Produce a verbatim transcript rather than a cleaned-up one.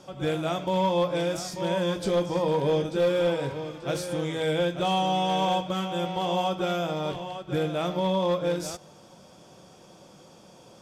دلم و اسم تو برده از توی دامن مادر، دلم و اسم